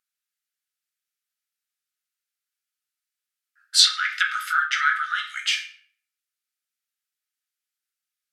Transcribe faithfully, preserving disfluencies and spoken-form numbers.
Select the preferred driver language.